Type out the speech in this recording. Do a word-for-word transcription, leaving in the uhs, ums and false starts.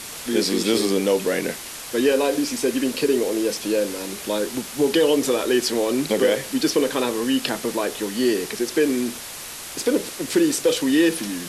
this was this was a no-brainer. But yeah, like Lucy said, you've been killing it on E S P N, man. Like, we'll get on to that later on. Okay. But we just want to kind of have a recap of like your year, because it's been it's been a pretty special year for you.